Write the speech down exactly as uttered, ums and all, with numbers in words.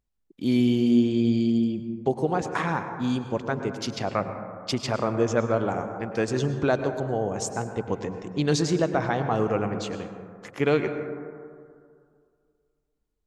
Y poco más. Ah, y importante, chicharrón. Chicharrón de cerdo al lado. Entonces es un plato como bastante potente. Y no sé si la tajada de maduro la mencioné. Creo que